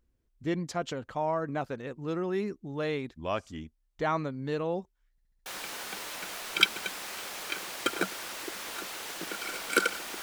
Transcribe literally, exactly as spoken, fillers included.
Didn't touch a car, nothing. It literally laid lucky down the middle.